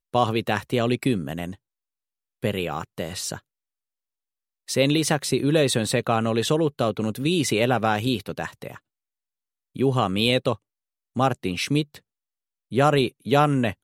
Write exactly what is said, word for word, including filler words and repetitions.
Pahvitähtiä oli kymmenen. Periaatteessa. Sen lisäksi yleisön sekaan oli soluttautunut viisi elävää hiihtotähteä. Juha Mieto, Martin Schmidt, Jari Janne